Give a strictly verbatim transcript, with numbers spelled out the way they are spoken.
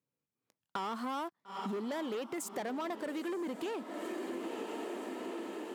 ஆஹா, எல்லா லேட்டஸ்ட் தரமான கருவிகளும் இருக்கே.